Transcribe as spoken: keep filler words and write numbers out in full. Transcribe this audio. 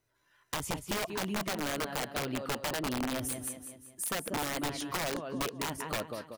Asistió al internado católico para niñas St. Mary's School de Ascot.